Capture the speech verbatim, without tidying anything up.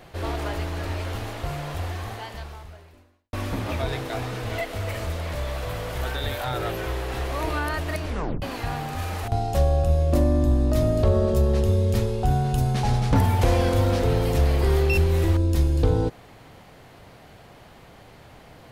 Mabalik kami. Sana mabalik. Mabalik ka. Madaling araw. Oo nga, train yun.